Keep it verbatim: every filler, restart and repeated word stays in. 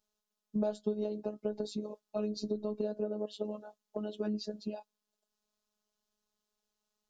Va estudiar interpretació a l'Institut del Teatre de Barcelona, on es va llicenciar.